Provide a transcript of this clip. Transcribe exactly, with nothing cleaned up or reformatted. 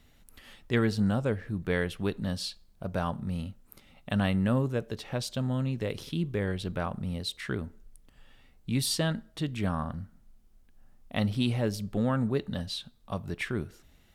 There is another who bears witness about me, and I know that the testimony that he bears about me is true. You sent to John, and he has borne witness of the truth.